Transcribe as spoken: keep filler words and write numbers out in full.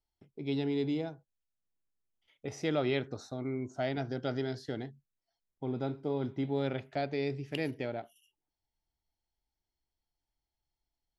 pequeña minería, es cielo abierto, son faenas de otras dimensiones, por lo tanto el tipo de rescate es diferente. Ahora,